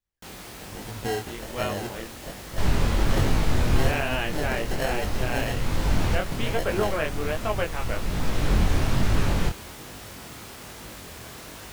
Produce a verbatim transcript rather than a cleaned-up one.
ยิงว่าวใช่ใช่ใช่ใช่แล้วพี่ก็เป็นโรคอะไรดูแล้วต้องไปทำแบบ